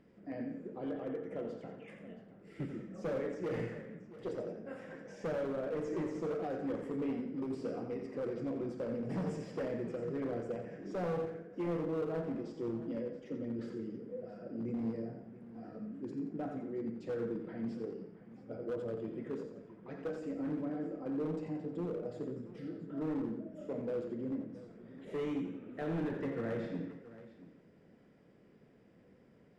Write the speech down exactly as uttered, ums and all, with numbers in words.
And I, I let the colours change. So it's, yeah, just like that. So uh, it's, it's sort of, uh, you know, for me, looser. I mean, it's colour, it's not loose by anyone else's standards, I realise that. So, you know, the world, I think it's still, you know, tremendously uh, linear. Um, there's nothing really terribly painful about what I do, because I, that's the only way I, I learned how to do it. I sort of grew from those beginnings. The element of decoration